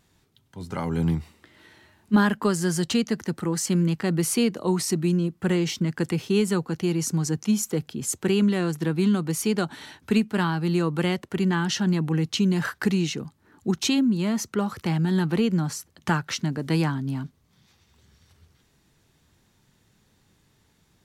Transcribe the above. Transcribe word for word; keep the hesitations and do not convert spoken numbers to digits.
Pozdravljeni. Marko, za začetek te prosim nekaj besed o vsebini prejšnje kateheze, v kateri smo za tiste, ki spremljajo zdravilno besedo, pripravili obred prinašanja bolečine k križu. V čem je sploh temeljna vrednost takšnega dejanja?